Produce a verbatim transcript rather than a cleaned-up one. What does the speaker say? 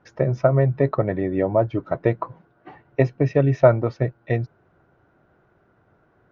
extensamente con el idioma yucateco, especializándose en